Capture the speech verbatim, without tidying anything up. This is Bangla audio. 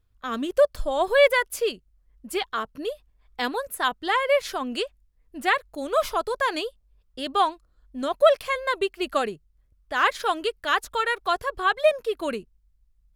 আমি তো থ হয়ে যাচ্ছি যে আপনি এমন সাপ্লায়ারের সঙ্গে, যার কোনও সততা নেই এবং নকল খেলনা বিক্রি করে, তার সঙ্গে কাজ করার কথা ভাবলেন কী করে!